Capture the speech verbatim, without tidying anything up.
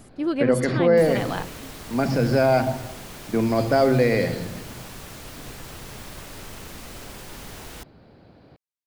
pero que fue más allá de un notable